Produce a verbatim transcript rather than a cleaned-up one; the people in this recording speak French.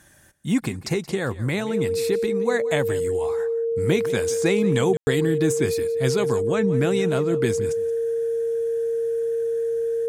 you can take care of mailing and shipping wherever you are. Make the same no-brainer decision as over one million other businesses.